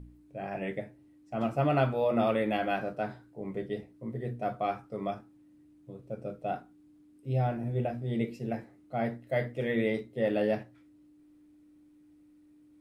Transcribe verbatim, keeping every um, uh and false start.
tähän. Eli samana vuonna oli nämä tota, kumpikin, kumpikin tapahtuma. Mutta tota, ihan hyvillä fiiliksillä kaikki, kaikki oli liikkeellä. Ja